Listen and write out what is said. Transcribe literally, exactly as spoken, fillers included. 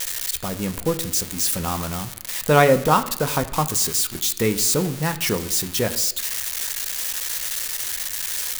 by the importance of these phenomena that I adopt the hypothesis which they so naturally suggest.